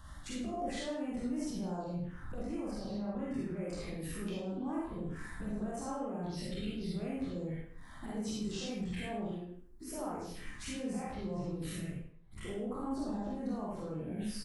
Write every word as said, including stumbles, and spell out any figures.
She brought the show into Misty Garden, but he was talking about winter greatcoats for John and Michael, with a wet towel around his head to keep his brain clear, and that she was ashamed to trouble him. Besides, she knew exactly what he would say. It all comes from having a doll for a nurse.